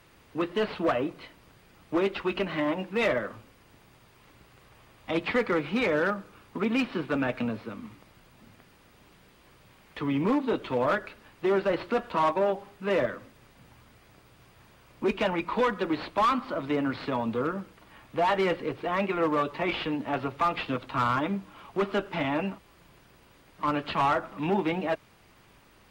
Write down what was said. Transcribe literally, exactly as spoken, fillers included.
with this weight, which we can hang there. A trigger here releases the mechanism. To remove the torque, there is a slip toggle there. We can record the response of the inner cylinder, that is its angular rotation as a function of time, with a pen on a chart moving at